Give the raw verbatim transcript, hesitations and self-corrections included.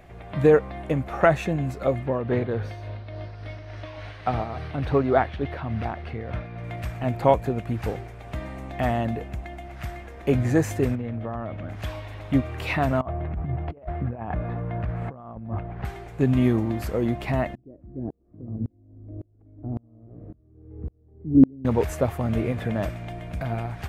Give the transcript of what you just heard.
They're impressions of Barbados uh, until you actually come back here and talk to the people and exist in the environment. You cannot get that from the news, or you can't get that from uh, reading about stuff on the internet. Uh,